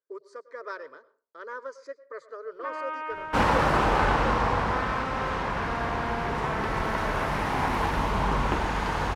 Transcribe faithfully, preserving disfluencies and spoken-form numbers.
उत्सवका बारेमा अनावश्यक प्रश्नहरू नसोधिकन